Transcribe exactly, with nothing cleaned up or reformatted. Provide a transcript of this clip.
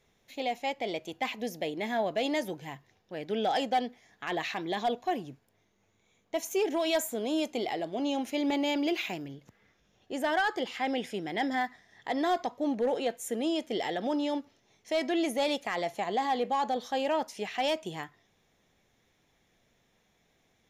الخلافات التي تحدث بينها وبين زوجها، ويدل أيضا على حملها القريب. تفسير رؤية صينية الألمنيوم في المنام للحامل. إذا رأت الحامل في منامها أنها تقوم برؤية صينية الألمنيوم فيدل ذلك على فعلها لبعض الخيرات في حياتها،